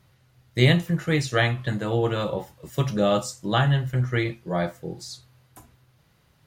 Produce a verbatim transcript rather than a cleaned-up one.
The infantry is ranked in the order of Foot Guards, Line Infantry, Rifles.